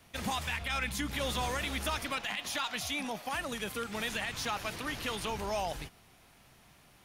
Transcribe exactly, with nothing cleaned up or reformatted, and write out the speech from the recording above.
Gonna pop back out and two kills already. We talked about the headshot machine. Well, finally the third one is a headshot, but three kills overall.